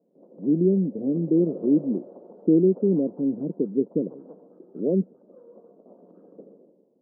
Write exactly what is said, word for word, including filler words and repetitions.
William भ्यान्डेर Hadlee शोलेको नरसंहारको दृश्यलाई once